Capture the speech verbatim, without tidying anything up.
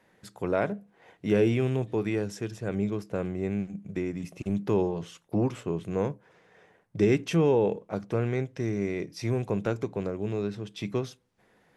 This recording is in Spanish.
escolar y ahí uno podía hacerse amigos también de distintos cursos, ¿no? De hecho, actualmente sigo en contacto con algunos de esos chicos